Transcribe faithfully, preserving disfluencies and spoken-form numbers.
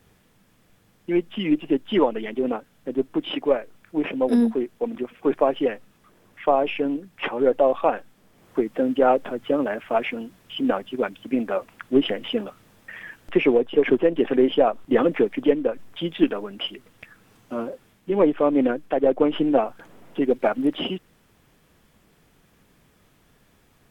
因为基于这些既往的研究呢，那就不奇怪为什么我们会、嗯、我们就会发现发生潮热盗汗会增加它将来发生心脑血管疾病的危险性了。这是我首先解释了一下两者之间的机制的问题。呃，另外一方面呢，大家关心的这个百分之七